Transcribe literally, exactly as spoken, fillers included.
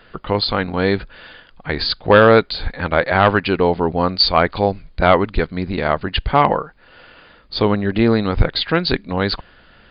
for cosine wave, I square it and I average it over one cycle. That would give me the average power. So when you're dealing with extrinsic noise,